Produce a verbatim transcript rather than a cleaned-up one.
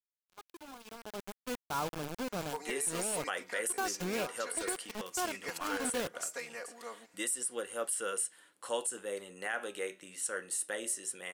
This is like basically what helps us keep a you know, mindset about things. This is what helps us cultivate and navigate these certain spaces, man.